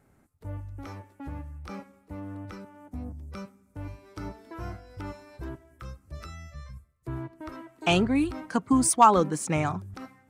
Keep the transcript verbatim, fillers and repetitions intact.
Angry, Kapu swallowed the snail.